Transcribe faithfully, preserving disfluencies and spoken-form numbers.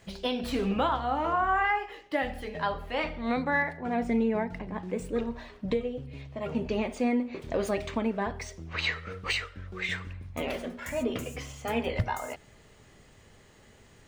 into my dancing outfit. Remember when I was in New York, I got this little ditty that I can dance in that was like twenty bucks. Anyways, I'm pretty excited about it.